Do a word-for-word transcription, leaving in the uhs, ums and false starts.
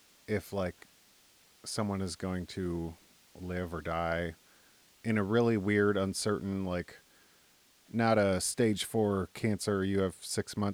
if like someone is going to live or die in a really weird, uncertain, like not a stage four cancer, you have six months